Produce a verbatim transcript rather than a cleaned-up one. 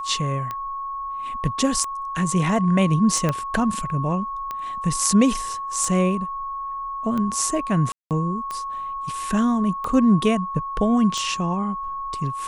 chair. But just as he had made himself comfortable, the smith said, on second thoughts, he found he couldn't get the point sharp till